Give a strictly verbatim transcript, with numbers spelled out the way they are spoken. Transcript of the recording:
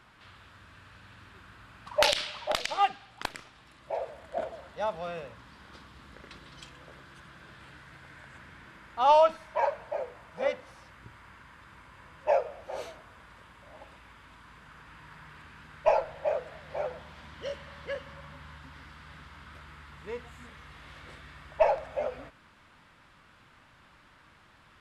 Jawohl. Aus. Sitz. Sitz.